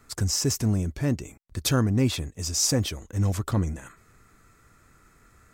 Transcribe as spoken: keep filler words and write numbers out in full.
is consistently impending, determination is essential in overcoming them.